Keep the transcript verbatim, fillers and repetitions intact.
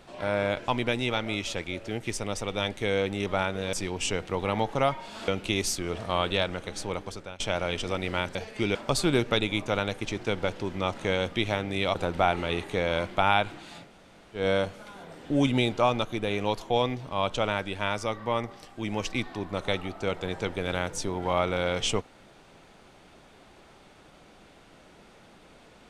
amiben nyilván mi is segítünk, hiszen a szállodánk nyilván akciós programokra készül a gyermekek szórakoztatására és az animált külön. A szülők pedig így talán egy kicsit többet tudnak pihenni, tehát bármelyik pár. Úgy, mint annak idején otthon, a családi házakban, úgy most itt tudnak együtt történni több generációval sok.